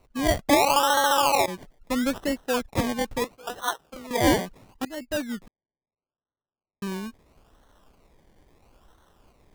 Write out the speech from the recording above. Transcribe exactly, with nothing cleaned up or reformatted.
From this day forth, whenever it takes one out from you, and I beg you